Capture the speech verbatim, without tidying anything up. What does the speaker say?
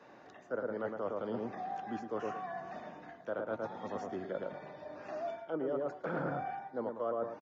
szeretné megtartani biztos terepet az asztéket. Emiatt nem akar